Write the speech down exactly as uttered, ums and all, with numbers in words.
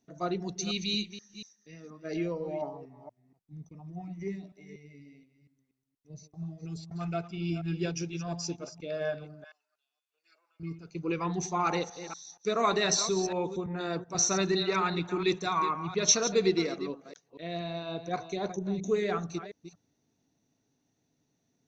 per vari motivi, eh, vabbè, io ho comunque una moglie e non siamo, non siamo andati nel viaggio di nozze perché non era una meta che volevamo fare, però adesso con il passare degli anni, con l'età, mi piacerebbe vederlo, eh, perché comunque anche